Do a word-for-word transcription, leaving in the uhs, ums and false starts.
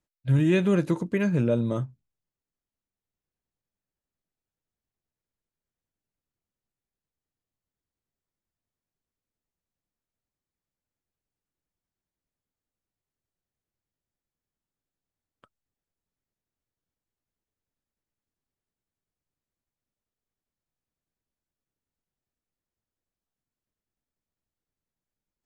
Oye, Edward, ¿tú qué opinas del alma?